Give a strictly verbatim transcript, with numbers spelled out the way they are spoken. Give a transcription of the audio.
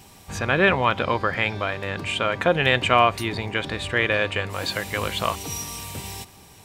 And I didn't want it to overhang by an inch, so I cut an inch off using just a straight edge and my circular saw.